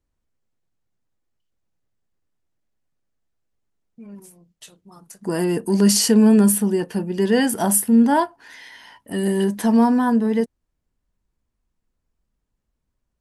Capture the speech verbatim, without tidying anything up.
Hmm, çok mantıklı. Evet, ulaşımı nasıl yapabiliriz? Aslında e, tamamen böyle